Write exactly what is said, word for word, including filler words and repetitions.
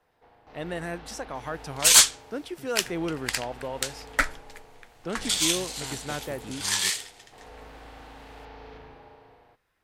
and then had just like a heart-to-heart, don't you feel like they would have resolved all this? Don't you feel like it's not that deep?